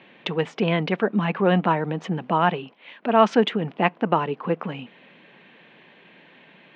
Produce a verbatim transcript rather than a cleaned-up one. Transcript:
to withstand different microenvironments in the body, but also to infect the body quickly.